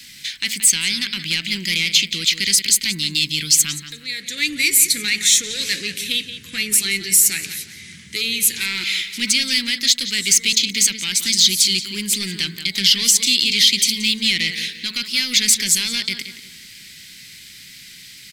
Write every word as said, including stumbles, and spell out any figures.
Официально объявлен горячей точкой распространения вируса. Мы делаем это, чтобы обеспечить безопасность жителей Квинсленда. Это жесткие и решительные меры, но, как я уже сказала, это